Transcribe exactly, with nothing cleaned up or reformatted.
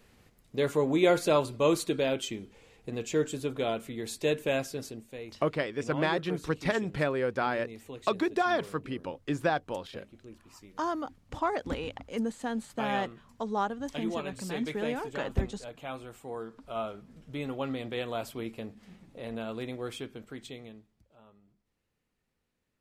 Therefore, we ourselves boast about you in the churches of God for your steadfastness and faith. Okay, this imagined pretend paleo diet, a good diet for people. Is that bullshit? Um, partly, in the sense that um, a lot of the things it recommends really are good. They're just uh, Kauser for uh, being a one-man band last week and and uh, leading worship and preaching and.